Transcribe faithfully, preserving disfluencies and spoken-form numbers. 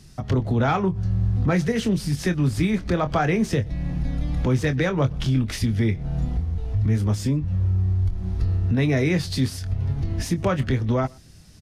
a procurá-lo, mas deixam-se seduzir pela aparência, pois é belo aquilo que se vê. Mesmo assim, nem a estes se pode perdoar.